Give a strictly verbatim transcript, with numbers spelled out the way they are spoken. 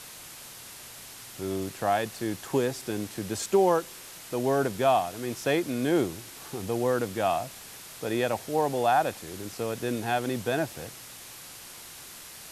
who tried to twist and to distort the Word of God. I mean, Satan knew the Word of God, but he had a horrible attitude, and so it didn't have any benefit.